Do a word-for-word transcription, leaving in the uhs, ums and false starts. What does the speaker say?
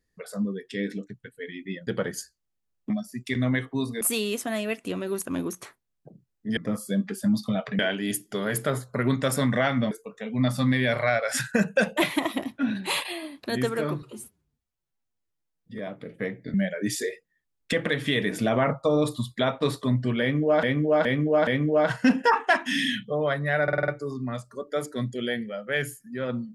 conversando de qué es lo que preferirían. ¿Te parece? Así que no me juzgues. Sí, suena divertido, me gusta, me gusta. Y entonces empecemos con la primera. Listo. Estas preguntas son random porque algunas son medias raras. No te preocupes. Ya, perfecto. Mira, dice, ¿qué prefieres? ¿Lavar todos tus platos con tu lengua, lengua, lengua, lengua? ¿O bañar a tus mascotas con tu lengua? ¿Ves? Yo